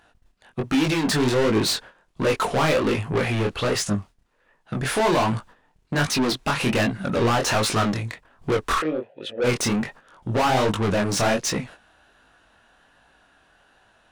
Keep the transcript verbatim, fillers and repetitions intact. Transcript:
obedient to his orders, lay quietly where he had placed them, and before long, Natty was back again at the lighthouse landing, where Prue was waiting, wild with anxiety.